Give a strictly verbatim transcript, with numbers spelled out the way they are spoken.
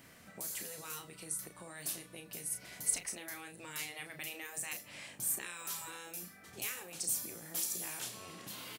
worked really well because the chorus, I think, is sticks in everyone's mind and everybody knows it. So um, yeah, we just we rehearsed it out. And